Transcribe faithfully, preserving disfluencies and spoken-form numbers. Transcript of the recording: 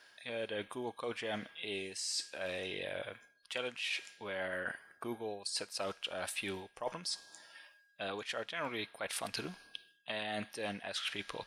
Uh, the Google CodeJam is a uh, challenge where Google sets out a few problems, uh, which are generally quite fun to do, and then asks people